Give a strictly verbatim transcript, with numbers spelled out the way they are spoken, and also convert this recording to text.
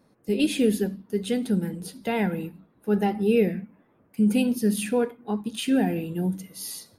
The issues of the Gentleman's Diary for that year contains a short obituary notice.